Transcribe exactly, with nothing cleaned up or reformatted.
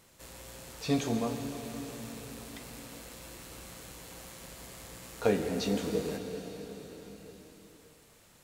清楚吗？可以很清楚，对不对？